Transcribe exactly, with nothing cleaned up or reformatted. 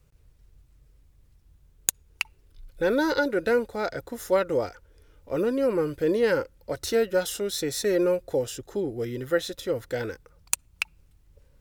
Nana Addo Dankwa Akufo-Addo a ono ne omampani a ote adwa so sesei no kɔ school wɔ University of Ghana.